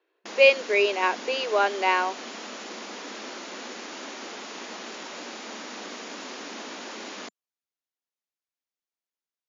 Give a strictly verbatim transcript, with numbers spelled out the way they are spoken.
Bin green at B one now.